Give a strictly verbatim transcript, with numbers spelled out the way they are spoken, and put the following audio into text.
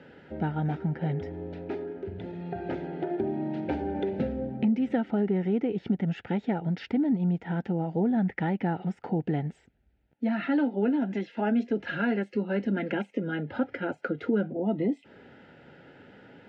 machen könnt. In dieser Folge rede ich mit dem Sprecher und Stimmenimitator Roland Geiger aus Koblenz. Ja, hallo Roland, ich freue mich total, dass du heute mein Gast in meinem Podcast Kultur im Ohr bist.